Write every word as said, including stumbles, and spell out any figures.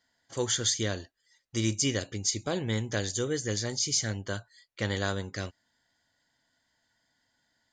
Fou social, dirigida principalment als joves dels anys seixanta que anhelaven canvi.